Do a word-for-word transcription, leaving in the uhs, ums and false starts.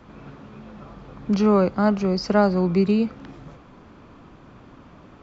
джой а джой сразу убери